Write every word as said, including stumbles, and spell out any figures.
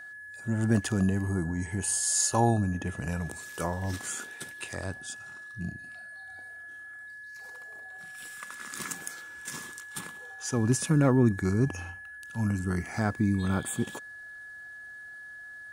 I've never been to a neighborhood where you hear so many different animals. Dogs, cats. So this turned out really good. Owner's very happy. We're not fit.